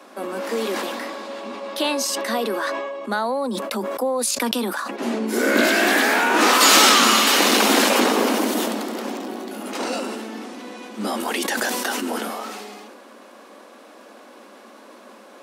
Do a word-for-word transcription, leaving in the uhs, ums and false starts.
報いるべく剣士カイルは魔王に特攻を仕掛けるが、守りたかったものは